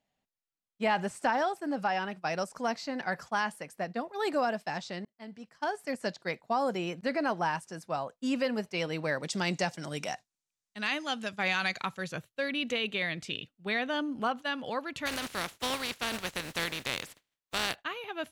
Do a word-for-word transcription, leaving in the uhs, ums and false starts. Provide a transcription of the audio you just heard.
Yeah, the styles in the Vionic Vitals collection are classics that don't really go out of fashion. And because they're such great quality, they're going to last as well, even with daily wear, which mine definitely get. And I love that Vionic offers a thirty-day guarantee. Wear them, love them, or return them for a full refund within thirty days. But I have a